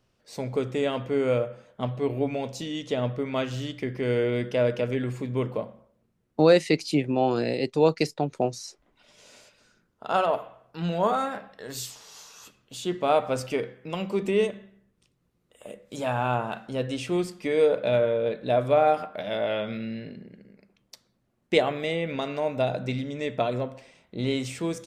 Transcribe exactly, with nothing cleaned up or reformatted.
son côté un peu, euh, un peu romantique et un peu magique que, qu'a- qu'avait le football, quoi. Ouais, effectivement. Et et toi, qu'est-ce que t'en penses? Alors, moi, je je sais pas, parce que d'un côté, il y a, il y a des choses que euh, la V A R euh, permet maintenant d'a- d'éliminer. Par exemple, les choses